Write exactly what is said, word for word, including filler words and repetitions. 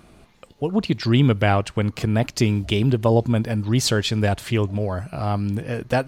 what would you dream about when connecting game development and research in that field more? Um, that